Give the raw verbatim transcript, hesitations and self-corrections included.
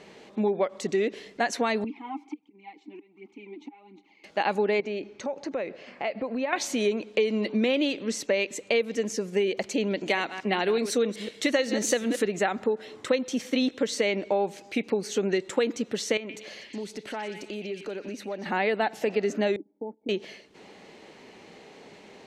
more work to do. That's why we have taken the action around the attainment challenge that I've already talked about. Uh, but we are seeing, in many respects, evidence of the attainment gap narrowing. So in two thousand seven, for example, twenty-three percent of pupils from the twenty percent most deprived areas got at least one higher. That figure is now forty.